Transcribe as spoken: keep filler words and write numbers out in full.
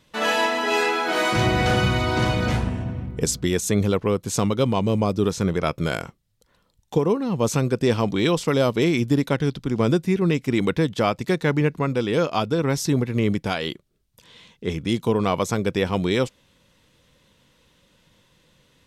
S B S Sinhala ප්‍රවෘත්ති සමග මම මාදුරසන විරත්න. කොරෝනා වසංගතය හමුවේ ඔස්ට්‍රේලියාවේ ඉදිරි කටයුතු පිළිබඳ තීරණය කිරීමට ජාතික කැබිනට් මණ්ඩලය අද රැස්වීමට නියමිතයි. එහිදී කොරෝනා වසංගතය හමුවේ